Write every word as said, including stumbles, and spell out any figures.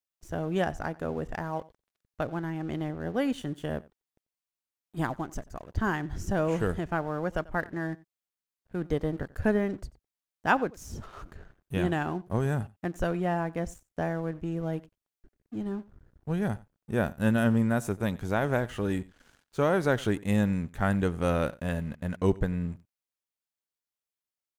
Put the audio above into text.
So yes, I go without, but when I am in a relationship, yeah, I want sex all the time. So sure. if I were with a partner who didn't or couldn't, that would suck, yeah. you know? Oh, yeah. And so, yeah, I guess there would be like, you know. Well, yeah. Yeah. And I mean, that's the thing, because I've actually, so I was actually in kind of a, an, an open